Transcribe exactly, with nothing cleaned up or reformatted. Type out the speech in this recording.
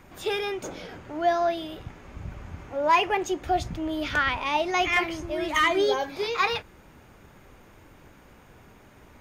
didn't really like when she pushed me high. I like Actually, when it was I sweet, loved it. And it